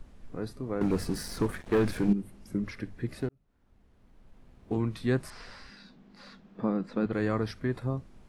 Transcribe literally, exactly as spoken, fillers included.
Weißt du, weil das ist so viel Geld für ein, für ein Stück Pixel. Und jetzt, paar, zwei, drei Jahre später,